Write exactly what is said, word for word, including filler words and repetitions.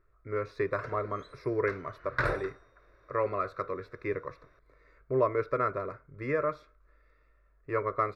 myös siitä maailman suurimmasta, eli roomalaiskatolisesta kirkosta. Mulla on myös tänään täällä vieras, jonka kanssa